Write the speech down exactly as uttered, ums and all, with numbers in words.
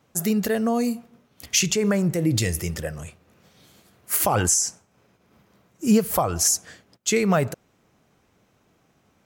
dintre noi și cei mai inteligenți dintre noi. Fals. E fals. Cei mai